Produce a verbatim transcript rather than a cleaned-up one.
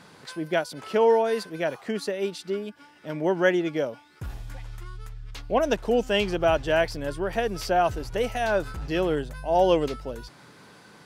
So we've got some Kilroys, we got a Coosa H D, and we're ready to go. One of the cool things about Jackson as we're heading south is they have dealers all over the place.